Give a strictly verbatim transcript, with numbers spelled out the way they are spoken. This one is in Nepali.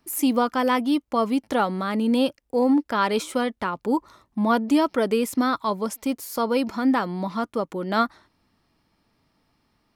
शिवका लागि पवित्र मानिने ओमकारेश्वर टापु मध्य प्रदेशमा अवस्थित सबैभन्दा महत्त्वपूर्ण